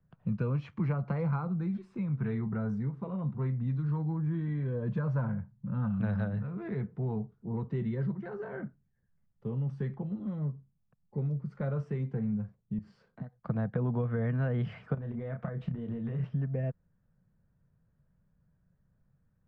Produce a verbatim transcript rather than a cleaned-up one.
Então, tipo, já tá errado desde sempre. Aí o Brasil falando proibido o jogo de, de azar. Ah, Aham. nada a ver. Pô, loteria é jogo de azar. Então eu não sei como, como que os caras aceitam ainda isso. É, quando é pelo governo, aí quando ele ganha a parte dele, ele libera.